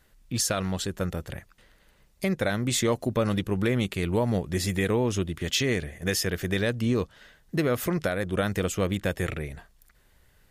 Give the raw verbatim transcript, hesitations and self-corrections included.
il Salmo settantatré. Entrambi si occupano di problemi che l'uomo desideroso di piacere ed essere fedele a Dio deve affrontare durante la sua vita terrena.